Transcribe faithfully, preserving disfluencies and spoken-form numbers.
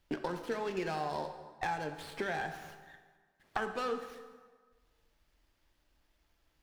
or throwing it all out of stress are both